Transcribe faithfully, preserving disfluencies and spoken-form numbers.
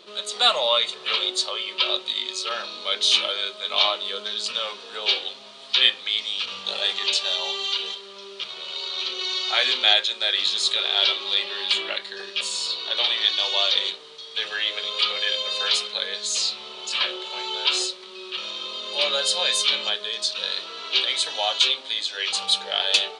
That's about all I can really tell you about these. There aren't much other than audio. There's no real hidden meaning that I can tell. I'd imagine that he's just gonna add them later as records. I don't even know why they were even included in the first place. It's kind of pointless. Well, that's how I spent my day today. Thanks for watching. Please rate, subscribe.